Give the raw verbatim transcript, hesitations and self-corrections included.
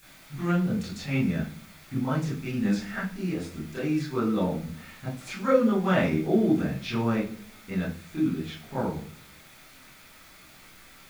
Brun and Titania, who might have been as happy as the days were long, had thrown away all their joy in a foolish quarrel.